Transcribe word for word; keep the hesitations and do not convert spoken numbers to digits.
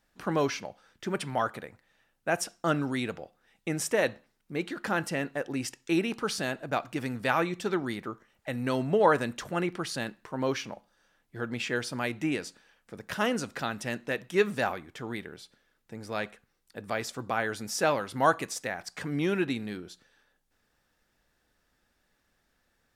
promotional, too much marketing. That's unreadable. Instead, make your content at least eighty percent about giving value to the reader and no more than twenty percent promotional. You heard me share some ideas for the kinds of content that give value to readers. Things like advice for buyers and sellers, market stats, community news.